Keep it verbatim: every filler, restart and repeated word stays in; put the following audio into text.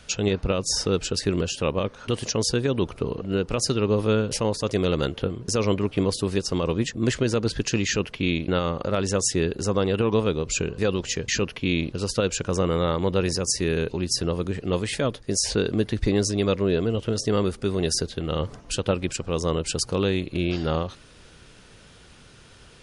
prac przez firmę Strabag dotyczące wiaduktu. Prace drogowe są ostatnim elementem. Zarząd Dróg i Mostów wie, co ma robić. Myśmy zabezpieczyli środki na realizację zadania drogowego przy wiadukcie. Środki zostały przekazane na modernizację ulicy Nowego, Nowy Świat, więc my tych pieniędzy nie marnujemy, natomiast nie mamy wpływu niestety na przetargi przeprowadzane przez kolej i na